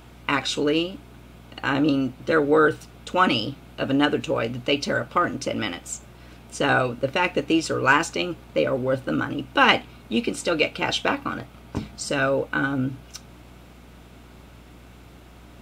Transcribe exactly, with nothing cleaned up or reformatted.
actually. I mean, they're worth twenty of another toy that they tear apart in ten minutes. So the fact that these are lasting, they are worth the money, but you can still get cash back on it. So um,